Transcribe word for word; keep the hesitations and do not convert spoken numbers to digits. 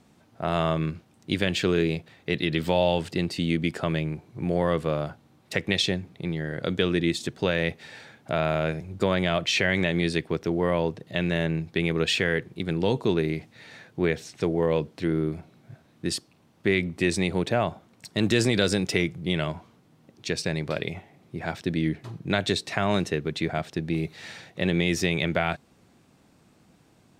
Um, eventually, it, it evolved into you becoming more of a technician in your abilities to play, uh, going out, sharing that music with the world, and then being able to share it even locally with the world through this big Disney hotel. And Disney doesn't take, you know, just anybody. You have to be not just talented, but you have to be an amazing ambassador.